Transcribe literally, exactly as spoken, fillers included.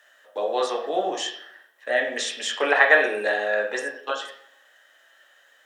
بوظهوش. فاهم؟ مش مش كل حاجة البيزنس بتمشي